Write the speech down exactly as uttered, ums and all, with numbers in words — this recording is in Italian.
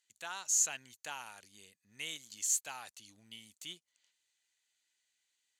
autorità sanitarie negli Stati Uniti